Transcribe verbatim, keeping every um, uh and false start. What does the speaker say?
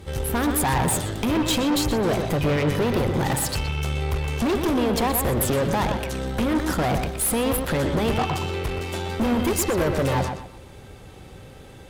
font size, and change the width of your ingredient list. Make any adjustments you would like, and click Save Print Label. Now this will open up